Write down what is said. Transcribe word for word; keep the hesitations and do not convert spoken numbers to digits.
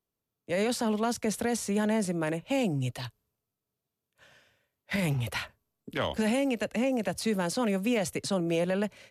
Ja jos sä haluat laskea stressiä, ihan ensimmäinen, hengitä. Hengitä. Joo. Kun sä hengität, hengität syvään, se on jo viesti, se on mielelle,